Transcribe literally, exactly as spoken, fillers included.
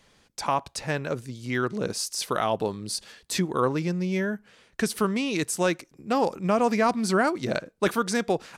top ten of the year lists for albums too early in the year. Because for me, it's like, no, not all the albums are out yet. Like, for example,